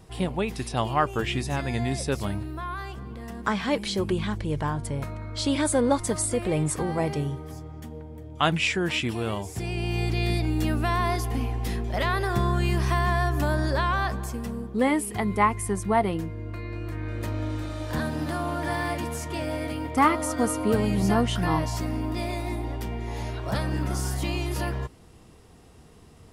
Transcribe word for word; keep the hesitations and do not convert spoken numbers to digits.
Can't wait to tell Harper she's having a new sibling. I hope she'll be happy about it. She has a lot of siblings already. I'm sure she will. Liz and Dax's wedding. Dax was feeling emotional.